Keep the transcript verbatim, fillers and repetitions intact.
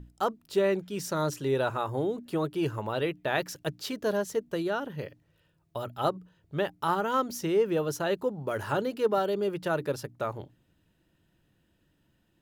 अब चैन की साँस ले रहा हूँ क्योंकि हमारे टैक्स अच्छी तरह से तैयार हैं और अब मैं आराम से व्यवसाय को बढ़ाने के बारे में विचार कर सकता हूँ।